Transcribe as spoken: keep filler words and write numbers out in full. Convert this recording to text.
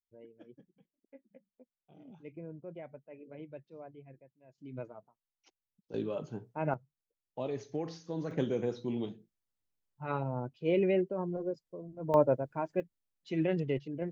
वही वही। हाँ, लेकिन उनको क्या पता कि वही बच्चों वाली हरकत में असली मजा था। सही बात है। है ना। और स्पोर्ट्स कौन सा खेलते थे स्कूल में? हाँ खेल वेल तो हम लोग स्कूल में बहुत आता, खासकर चिल्ड्रंस डे। चिल्ड्रंस